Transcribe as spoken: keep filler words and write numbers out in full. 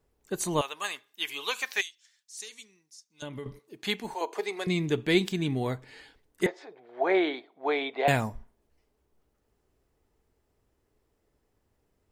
That's a lot of money. If you look at the savings number, people who are putting money in the bank anymore, it's way, way down.